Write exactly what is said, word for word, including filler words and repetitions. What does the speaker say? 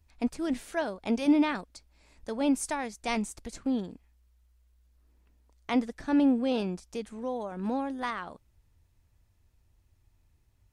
and to and fro, and in and out, the wan stars danced between. And the coming wind did roar more loud.